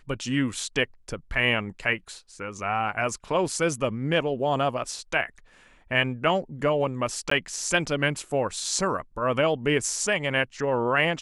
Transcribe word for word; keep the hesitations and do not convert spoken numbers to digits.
But you stick to pancakes, says I, as close as the middle one of a stack. And don't go and mistake sentiments for syrup, or they'll be singing at your ranch